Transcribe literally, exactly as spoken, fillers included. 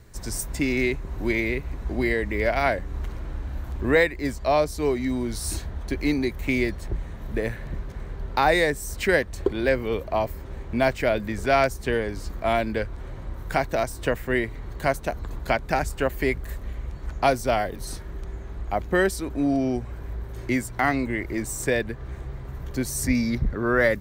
to stay where, where they are. Red is also used to indicate the highest threat level of natural disasters and catastrophic, catastrophic hazards. A person who is angry is said to see red.